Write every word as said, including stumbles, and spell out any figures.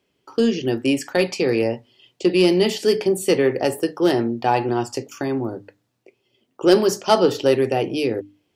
inclusion of these criteria to be initially considered as the G L I M diagnostic framework. G L I M was published later that year,